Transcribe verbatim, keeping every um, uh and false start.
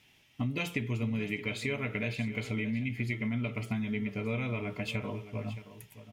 Ambdós tipus de modificació requereixen que s'elimini físicament la pestanya limitadora de la caixa Rolfora.